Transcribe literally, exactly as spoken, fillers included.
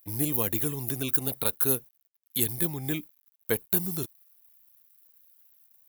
മുന്നിൽ വടികൾ ഉന്തി നിൽക്കുന്ന ട്രക്ക് എന്റെ മുന്നിൽ പെട്ടെന്ന് നിർ